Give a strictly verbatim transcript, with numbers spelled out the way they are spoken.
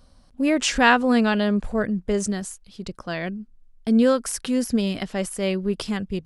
"We are traveling on an important business," he declared, "and you'll excuse me if I say we can't be